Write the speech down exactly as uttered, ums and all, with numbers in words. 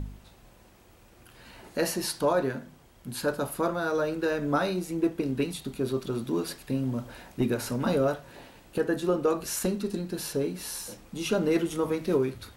Essa história, de certa forma, ela ainda é mais independente do que as outras duas, que tem uma ligação maior, que é da Dylan Dog cento e trinta e seis, de janeiro de noventa e oito.